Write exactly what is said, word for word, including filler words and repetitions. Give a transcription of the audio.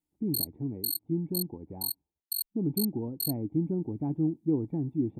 并改称为金砖国家。那么中国在金砖国家中又占据什